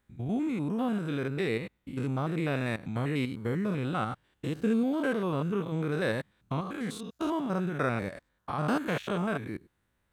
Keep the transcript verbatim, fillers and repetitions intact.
பூமி உருவானதிலிருந்தே இது மாதிரியான மழை, வெள்ளம் எல்லாம் எத்தனையோ தடவை வந்திருக்குங்கிறத மக்கள் சுத்தமா மறந்துடுறாங்க. அதான் கஷ்டமா இருக்கு.